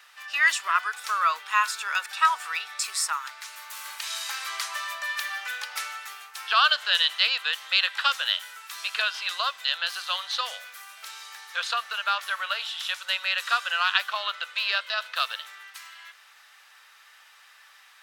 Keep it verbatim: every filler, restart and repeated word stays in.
Here's Robert Furrow, pastor of Calvary, Tucson. Jonathan and David made a covenant because he loved him as his own soul. There's something about their relationship, and they made a covenant. I, I call it the B F F covenant.